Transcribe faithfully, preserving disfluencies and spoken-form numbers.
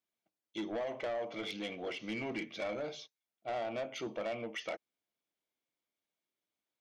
Igual que altres llengües minoritzades, ha anat superant obstacles.